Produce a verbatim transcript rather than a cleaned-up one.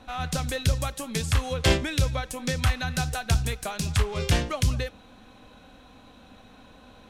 heart and me love her to me soul. Me love her to me mind and after that me control. Round them